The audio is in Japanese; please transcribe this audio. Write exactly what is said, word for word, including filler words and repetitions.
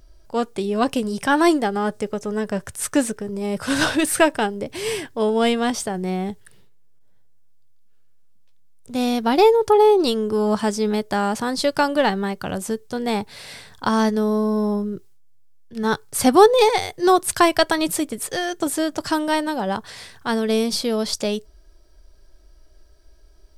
こうっていうわけにいかないんだなってことをなんかつくづくね、このふつかかんで思いましたね。で、バレエのトレーニングを始めたさんしゅうかんぐらい前からずっとね、あのー、な、背骨の使い方についてずっとずっと考えながら、あの練習をしてい